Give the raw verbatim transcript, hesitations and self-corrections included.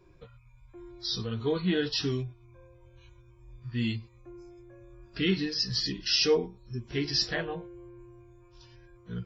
So we're going to go here to the pages and see show the pages panel. I'm going to